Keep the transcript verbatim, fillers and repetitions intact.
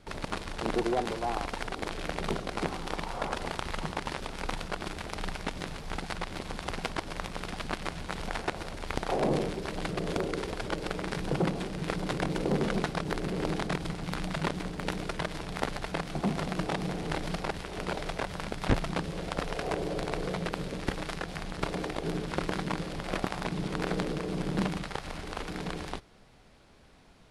untuk yang benar.